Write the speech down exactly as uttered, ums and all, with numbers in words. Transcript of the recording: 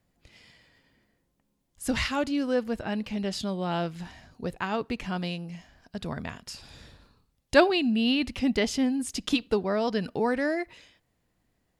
So how do you live with unconditional love without becoming a doormat? Don't we need conditions to keep the world in order?